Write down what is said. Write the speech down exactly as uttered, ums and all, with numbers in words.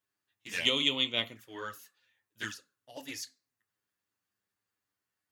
He's yeah. yo-yoing back and forth. There's all these